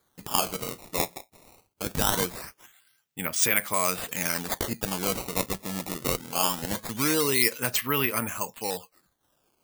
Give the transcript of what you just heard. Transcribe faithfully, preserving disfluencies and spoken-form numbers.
positive. So like that is, you know, Santa Claus and keeping the list of everything you do good wrong. And it's really, that's really unhelpful